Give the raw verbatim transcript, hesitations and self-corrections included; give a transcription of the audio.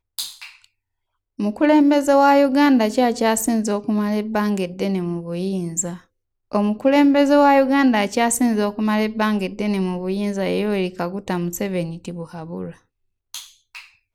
Omukulembeze wa Uganda ki akyasinze okumala ebbanga eddene mu buyinza? Omukulembeze wa Uganda akyasinze okumala ebbanga eddene mu buyinza ye Yoweri Kaguta Museveni Tibuhaburwa.